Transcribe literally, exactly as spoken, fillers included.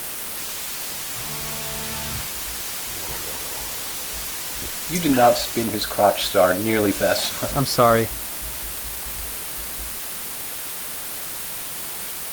You did not spin his crotch star nearly fast enough. I'm sorry.